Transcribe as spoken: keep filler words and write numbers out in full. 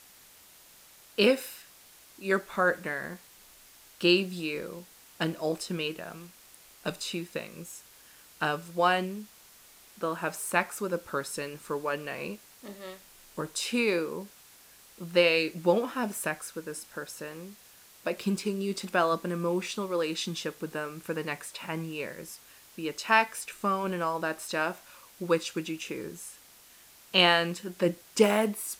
If your partner gave you an ultimatum of two things, of one, they'll have sex with a person for one night, mm-hmm. or two, they won't have sex with this person, but continue to develop an emotional relationship with them for the next ten years, via text, phone, and all that stuff, which would you choose? And the dead